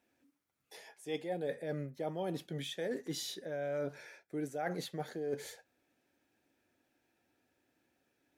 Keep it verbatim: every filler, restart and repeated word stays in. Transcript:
Sehr gerne. Ähm, ja, moin, ich bin Michel. Ich äh, würde sagen, ich mache